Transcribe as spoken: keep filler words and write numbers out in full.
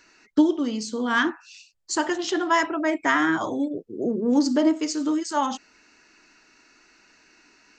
tudo isso lá, só que a gente não vai aproveitar o- o- os benefícios do resort.